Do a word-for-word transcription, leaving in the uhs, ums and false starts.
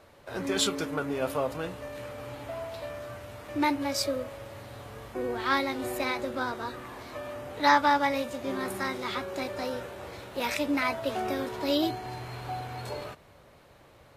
انت شو بتتمني يا فاطمه؟ بتمنى شو؟ وعالم يساعدوا بابا. لا بابا لا يجيب لي مصاري لحتى يطيب، ياخذنا على الدكتور طيب